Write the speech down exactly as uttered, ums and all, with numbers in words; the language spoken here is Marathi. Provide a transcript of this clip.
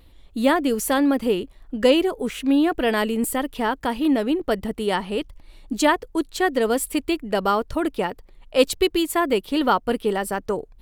या दिवसांमध्ये गैर ऊष्मीय प्रणालींसारख्या काही नवीन पद्धती आहेत ज्यात उच्च द्रवस्थितिक दबाव थोडक्यात एचपीपीचा देखील वापर केला जातो.